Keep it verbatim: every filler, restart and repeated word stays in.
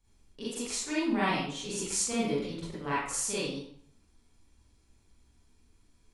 Its extreme range is extended into the Black Sea.